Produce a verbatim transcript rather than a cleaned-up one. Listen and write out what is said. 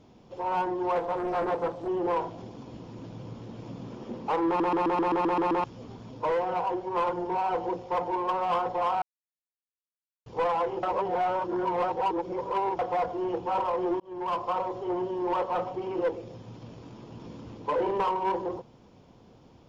وسلم تسليما. أما فيا أيها الناس اتقوا الله تعالى واعرفوا وتنفقوا في شرعه وخلقه وتفسيره، فإنه